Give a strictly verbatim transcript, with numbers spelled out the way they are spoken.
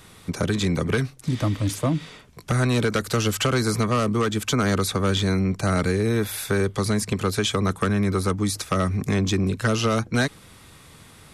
Dzień dobry. Witam Państwa. Panie redaktorze, wczoraj zeznawała była dziewczyna Jarosława Ziętary w poznańskim procesie o nakłanianie do zabójstwa dziennikarza.